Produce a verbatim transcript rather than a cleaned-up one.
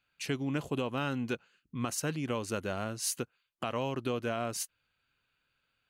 چگونه خداوند مثلی را زده است، قرار داده است